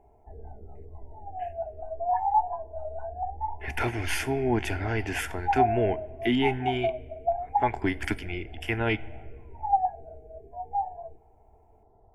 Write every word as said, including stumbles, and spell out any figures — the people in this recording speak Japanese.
え、多分そうじゃないですかね。多分もう永遠に韓国行くときに行けない